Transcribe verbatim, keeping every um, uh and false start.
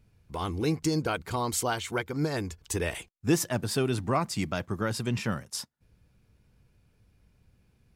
on linkedin.com slash recommend today. This episode is brought to you by Progressive Insurance.